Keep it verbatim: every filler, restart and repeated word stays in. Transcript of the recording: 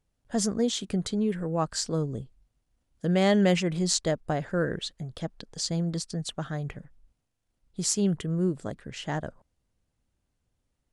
Presently she continued her walk slowly. The man measured his step by hers and kept at the same distance behind her. He seemed to move like her shadow.